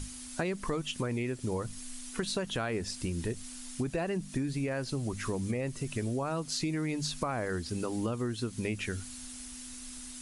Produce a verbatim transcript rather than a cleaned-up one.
I approached my native north, for such I esteemed it, with that enthusiasm which romantic and wild scenery inspires in the lovers of nature.